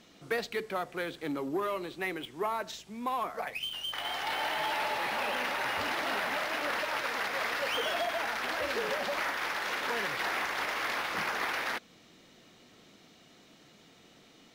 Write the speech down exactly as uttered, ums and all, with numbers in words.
Best guitar players in the world, and his name is Rod Smart. Right. Wait a minute.